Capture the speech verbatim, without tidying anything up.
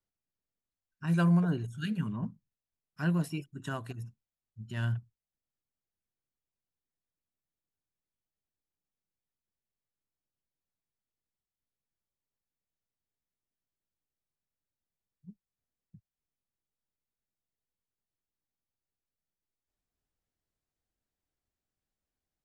Ah, es la hormona del sueño, ¿no? Algo así he escuchado que es. Ya.